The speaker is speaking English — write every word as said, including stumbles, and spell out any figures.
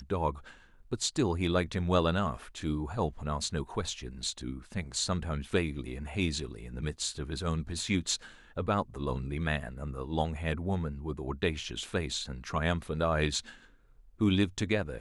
the dog, but still he liked him well enough to help and ask no questions, to think sometimes vaguely and hazily in the midst of his own pursuits about the lonely man and the long-haired woman with audacious face and triumphant eyes, who lived together